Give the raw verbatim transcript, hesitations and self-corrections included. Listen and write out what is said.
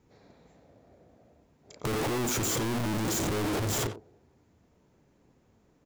Какое число будет в пятницу?